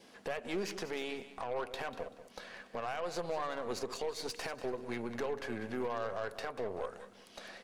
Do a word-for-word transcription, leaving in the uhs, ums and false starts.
That used to be our temple. When I was a Mormon, it was the closest temple that we would go to to do our, our temple work.